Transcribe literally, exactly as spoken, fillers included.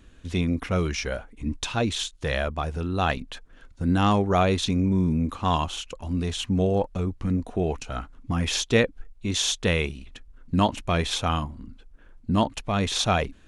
the enclosure, enticed there by the light the now rising moon cast on this more open quarter, my step is stayed, not by sound, not by sight,